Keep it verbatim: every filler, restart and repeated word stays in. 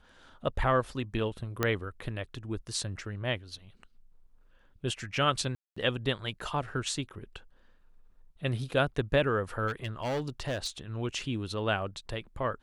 a powerfully built engraver connected with the Century magazine. Mister Johnson evidently caught her secret, and he got the better of her in all the tests in which he was allowed to take part.